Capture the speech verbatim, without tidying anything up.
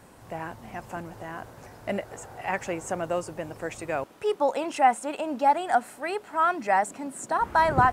that, have fun with that. And actually, some of those have been the first to go. People interested in getting a free prom dress can stop by Lot